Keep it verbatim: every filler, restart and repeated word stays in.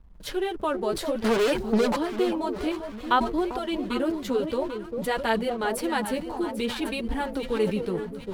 বছরের পর বছর ধরে মুঘলদের মধ্যে আভ্যন্তরীণ বিরোধ চলত, যা তাদের মাঝে মাঝে খুব বেশি বিভ্রান্ত করে দিত।